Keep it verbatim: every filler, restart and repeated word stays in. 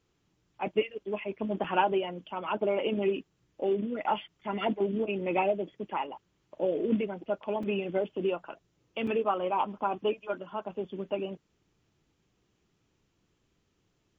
ardaydu waxay ka mudaharaadayaan jaamacadda Royal Emory oo ugu ah jaamacadda ugu weyn magaalada ku taala oo u dhiganta Columbia University oo kale. Emory baa la yiraahdaa marka ardaydu halkaas isugu tageen.